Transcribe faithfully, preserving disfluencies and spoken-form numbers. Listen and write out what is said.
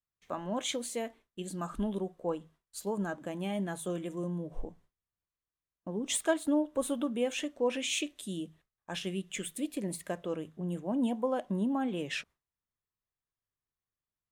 поморщился и взмахнул рукой, словно отгоняя назойливую муху. Луч скользнул по задубевшей коже щеки, оживить чувствительность которой у него не было ни малейшего.